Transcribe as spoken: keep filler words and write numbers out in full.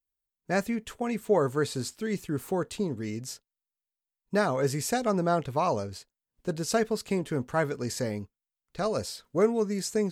Matthew twenty-four verses three through fourteen reads, "Now as he sat on the Mount of Olives, the disciples came to him privately, saying, 'Tell us, when will these things